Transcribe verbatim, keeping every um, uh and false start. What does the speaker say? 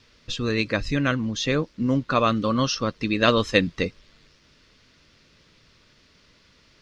Pese a su dedicación al museo, nunca abandonó su actividad docente.